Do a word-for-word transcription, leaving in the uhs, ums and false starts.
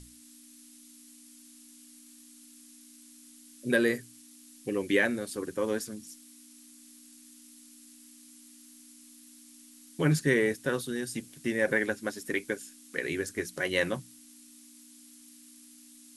Ándale, colombianos, sobre todo esos. Bueno, es que Estados Unidos sí tiene reglas más estrictas, pero ahí ves que España no.